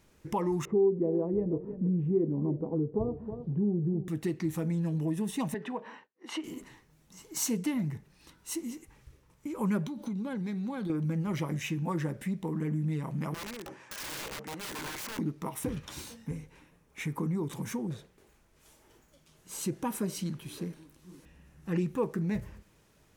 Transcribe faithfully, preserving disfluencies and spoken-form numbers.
Pas l'eau chaude, il n'y avait rien. Donc, l'hygiène, on n'en parle pas. D'où, d'où peut-être les familles nombreuses aussi. En fait, tu vois, c'est, c'est dingue. C'est, on a beaucoup de mal, même moi. De, maintenant, j'arrive chez moi, j'appuie pour la lumière. Merveilleux. Chaude, parfait. Mais j'ai connu autre chose. C'est pas facile, tu sais. À l'époque, même,